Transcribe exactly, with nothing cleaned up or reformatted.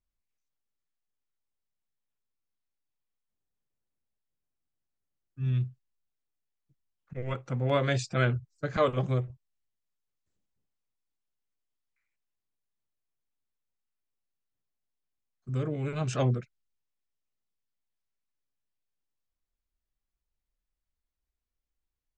مم. هو طب هو ماشي تمام، فاكهة ولا خضار؟ خضار ولونها مش أخضر.